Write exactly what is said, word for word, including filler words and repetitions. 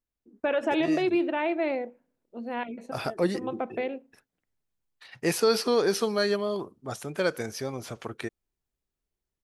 Pero salió en Eh, Baby Driver. O sea, hizo ajá, el oye, mismo papel. eso, eso, eso me ha llamado bastante la atención, o sea, porque